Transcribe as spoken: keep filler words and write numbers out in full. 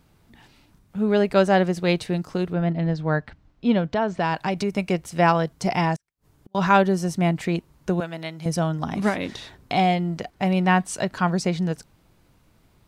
who really goes out of his way to include women in his work, you know, does that, I do think it's valid to ask, well, how does this man treat the women in his own life? Right. And I mean, that's a conversation that's